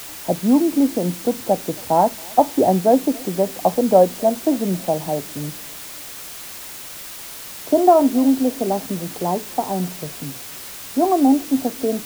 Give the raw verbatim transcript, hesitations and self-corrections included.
hat Jugendliche in Stuttgart gefragt, ob sie ein solches Gesetz auch in Deutschland für sinnvoll halten. Kinder und Jugendliche lassen sich leicht beeinflussen. Junge Menschen verstehen